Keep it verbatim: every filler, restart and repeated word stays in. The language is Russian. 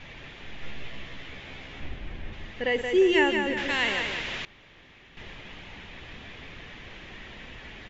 Россия отдыхает.